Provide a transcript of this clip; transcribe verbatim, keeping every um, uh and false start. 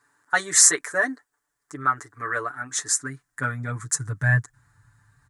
"Are you sick then?" demanded Marilla anxiously, going over to the bed.